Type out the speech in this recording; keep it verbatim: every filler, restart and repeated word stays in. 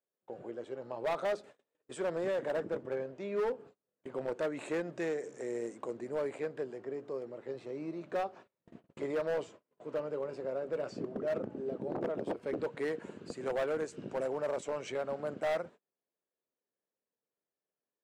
con jubilaciones más bajas. Es una medida de carácter preventivo que, como está vigente eh, y continúa vigente el decreto de emergencia hídrica, queríamos justamente con ese carácter asegurar la compra, los efectos que si los valores por alguna razón llegan a aumentar,